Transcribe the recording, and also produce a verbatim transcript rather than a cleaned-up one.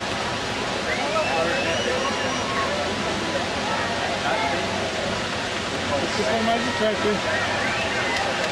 Esse foi mais de perto, hein?